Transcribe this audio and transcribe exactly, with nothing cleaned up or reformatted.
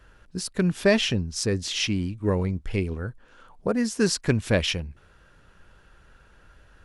"This confession," said she, growing paler. "What is this confession?"